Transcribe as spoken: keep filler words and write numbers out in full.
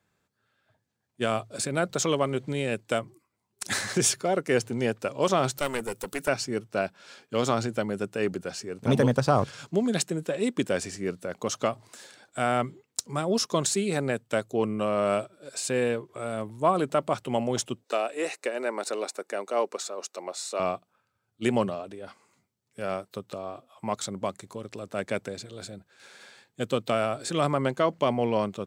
Ja se näyttäisi olevan nyt niin, että siis karkeasti niin, että osa on sitä mieltä, että pitäisi siirtää ja osa on sitä mieltä, että ei pitäisi siirtää. Mitä mieltä sä oot? Mun mielestä niitä ei pitäisi siirtää, koska ää, mä uskon siihen, että kun ää, se ää, vaalitapahtuma muistuttaa ehkä enemmän sellaista, että käyn kaupassa ostamassa limonaadia ja tota, maksan pankkikortilla tai käteisellä sen. Ja tota, silloinhan mä menen kauppaan, mulla on tota,